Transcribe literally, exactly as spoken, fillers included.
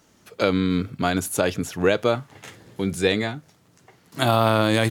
ähm, meines Zeichens Rapper und Sänger. Äh, ja,